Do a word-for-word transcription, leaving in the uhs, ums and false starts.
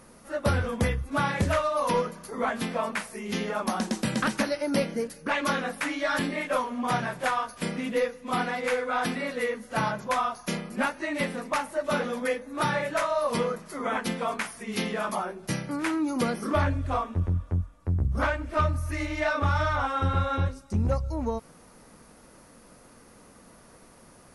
With my load, run come see a man. I tell it make the blind man a see and the dumb man a talk, the deaf man a hear and the lame start walk. Nothing is impossible with my load. Run come see a man. Mm, you must run come, run come see a man. Sting no